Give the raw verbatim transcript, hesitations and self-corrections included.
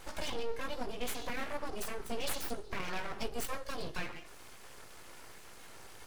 fu preso l'incarico di vice parroco di San Felice sul Pelaro e di Santa Rita.